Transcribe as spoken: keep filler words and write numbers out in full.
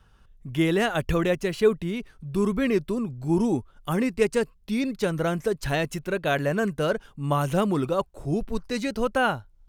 गेल्या आठवड्याच्या शेवटी दुर्बिणीतून गुरू आणि त्याच्या तीन चंद्रांचं छायाचित्र काढल्यानंतर माझा मुलगा खूप उत्तेजित होता.